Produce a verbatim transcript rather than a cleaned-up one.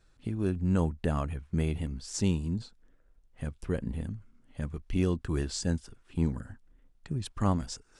He would no doubt have made him scenes, have threatened him, have appealed to his sense of humor, to his promises.